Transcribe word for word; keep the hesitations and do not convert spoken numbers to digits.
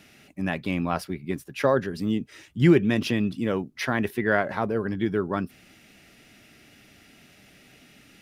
in that game last week against the Chargers. And you, you had mentioned, you know, trying to figure out how they were going to do their run